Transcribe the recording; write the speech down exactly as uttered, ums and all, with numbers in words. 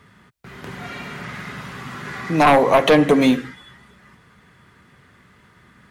Now attend to me.